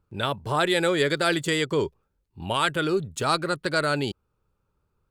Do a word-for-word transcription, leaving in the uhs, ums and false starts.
నా భార్యను ఎగతాళి చేయకు. మాటలు జాగ్రత్తగా రానీయ్.